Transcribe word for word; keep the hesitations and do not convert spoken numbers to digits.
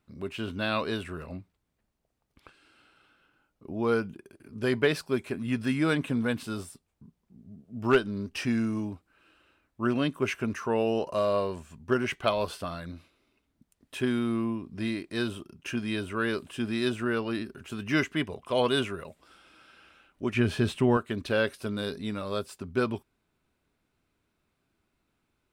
which is now Israel, would they basically, the U N convinces Britain to relinquish control of British Palestine to the is to the Israel to the Israeli to the Jewish people, call it Israel, which is historic in text, and the, you know that's the biblical